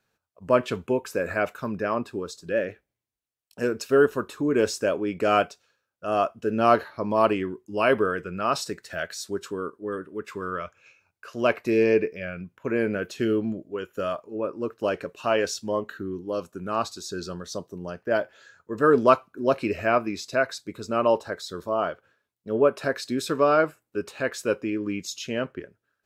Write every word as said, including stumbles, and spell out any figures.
a bunch of books that have come down to us today. And it's very fortuitous that we got uh, the Nag Hammadi library, the Gnostic texts, which were, were which were uh, collected and put in a tomb with uh, what looked like a pious monk who loved the Gnosticism or something like that. We're very luck lucky to have these texts because not all texts survive. You know, what texts do survive? The texts that the elites champion.